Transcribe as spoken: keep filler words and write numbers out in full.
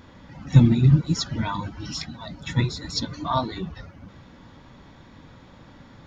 The male is brown with slight traces of olive.